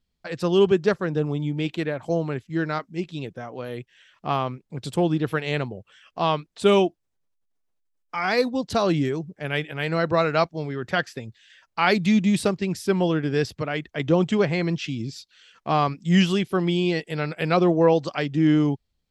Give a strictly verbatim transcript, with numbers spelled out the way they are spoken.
it's a little bit different than when you make it at home. And if you're not making it that way, um, it's a totally different animal. Um, so I will tell you, and I, and I know I brought it up when we were texting, I do do something similar to this, but I, I don't do a ham and cheese. Um, usually for me in, in other worlds, I do